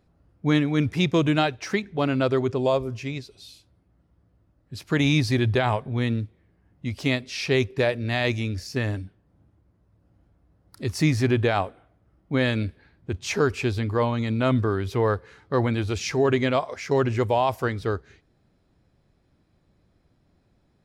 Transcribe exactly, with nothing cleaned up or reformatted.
when, when people do not treat one another with the love of Jesus. It's pretty easy to doubt when you can't shake that nagging sin. It's easy to doubt when the church isn't growing in numbers, or, or when there's a shortage of offerings, or